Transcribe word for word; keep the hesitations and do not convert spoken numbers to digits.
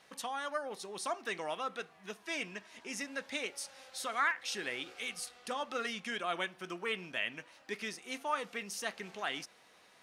tyre or, or something or other, but the Thin is in the pits. So actually, it's doubly good I went for the win then, because if I had been second place,